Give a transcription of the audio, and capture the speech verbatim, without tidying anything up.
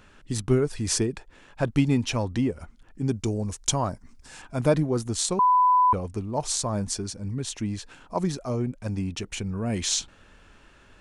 His birth, he said, had been in Chaldea in the dawn of time, and that he was the sole of the lost sciences and mysteries of his own and the Egyptian race.